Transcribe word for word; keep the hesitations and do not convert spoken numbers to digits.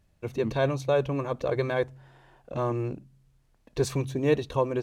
auf die Abteilungsleitung und habe da gemerkt, ähm, das funktioniert, ich traue mir das